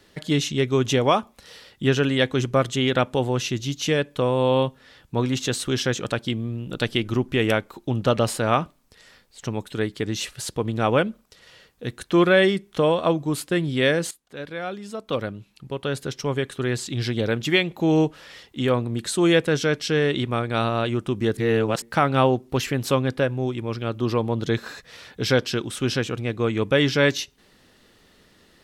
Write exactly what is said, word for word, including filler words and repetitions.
jakieś jego dzieła. Jeżeli jakoś bardziej rapowo siedzicie, to mogliście słyszeć o, takim, o takiej grupie jak Undadasea, zresztą o której kiedyś wspominałem, której to Augustyn jest realizatorem, bo to jest też człowiek, który jest inżynierem dźwięku i on miksuje te rzeczy i ma na YouTubie kanał poświęcony temu i można dużo mądrych rzeczy usłyszeć od niego i obejrzeć.